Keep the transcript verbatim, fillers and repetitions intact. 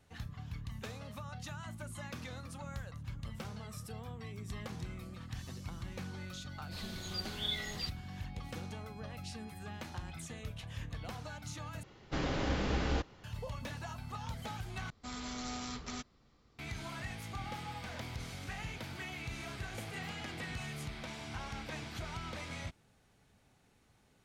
Think for just a second's worth of how my story's ending, and I wish I could know if the directions that I take and all the choice won't end up all for nothing. What it's for, make me understand it. I've been crawling in